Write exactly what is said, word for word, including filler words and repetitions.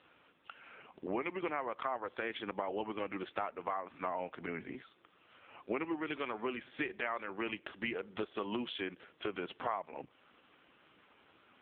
When are we going to have a conversation about what we're going to do to stop the violence in our own communities? When are we really going to really sit down and really be a, the solution to this problem?